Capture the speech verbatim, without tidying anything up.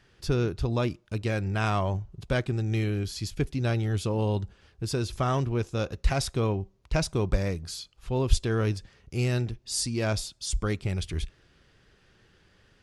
to, to light again now. It's back in the news. He's fifty-nine years old. It says found with a, a Tesco Tesco bags full of steroids and C S spray canisters.